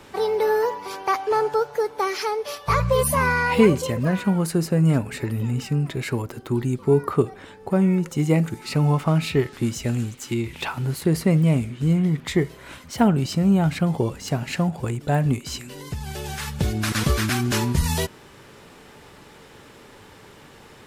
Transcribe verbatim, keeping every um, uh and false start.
嘿，简单生活碎碎念，我是林林星，这是我的独立播客，关于极简主义生活方式、旅行以及日常的碎碎念语音日志，像旅行一样生活，像生活一般旅行。